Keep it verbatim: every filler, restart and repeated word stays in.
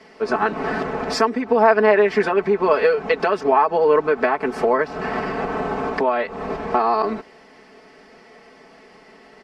was on. Some people haven't had issues. Other people, it, it does wobble a little bit back and forth. But, um...